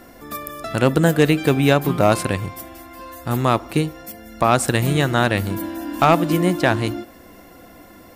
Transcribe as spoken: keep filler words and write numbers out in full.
रब न करे कभी आप उदास रहें, हम आपके पास रहें या ना रहें, आप जिन्हें चाहें